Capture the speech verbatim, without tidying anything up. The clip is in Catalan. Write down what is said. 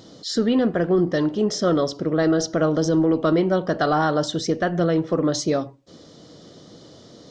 Sovint em pregunten quins són els problemes per al desenvolupament del català a la societat de la informació.